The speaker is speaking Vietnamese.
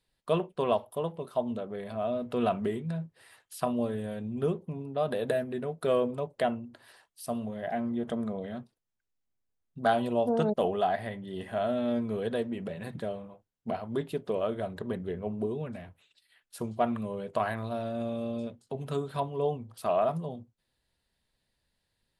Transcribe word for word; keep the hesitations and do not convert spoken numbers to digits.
Có lúc tôi lọc, có lúc tôi không, tại vì hả tôi làm biếng á. Xong rồi ờ, nước đó để đem đi nấu cơm, nấu canh, xong rồi ăn vô trong người á. Bao nhiêu lon tích Ừ. tụ lại hàng gì hả, người ở đây bị bệnh hết trơn luôn. Bà không biết chứ tôi ở gần cái bệnh viện ung bướu rồi nè, xung quanh người toàn là ung thư không luôn, sợ lắm luôn.